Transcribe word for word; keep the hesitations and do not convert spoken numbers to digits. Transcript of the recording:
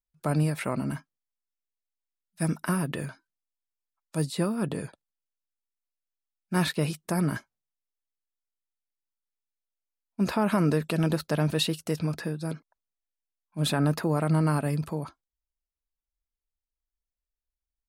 bara ner från henne. Vem är du? Vad gör du? När ska jag hitta henne? Hon tar handduken och duttar den försiktigt mot huden. Hon känner tårarna nära inpå.